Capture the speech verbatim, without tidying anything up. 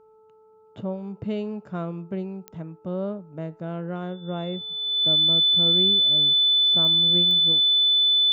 Chong Pang Combined Temple Margaret Drive Dormitory and Surin Road